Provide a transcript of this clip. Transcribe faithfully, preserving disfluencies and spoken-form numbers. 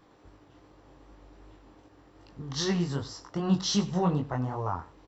джизус ты ничего не поняла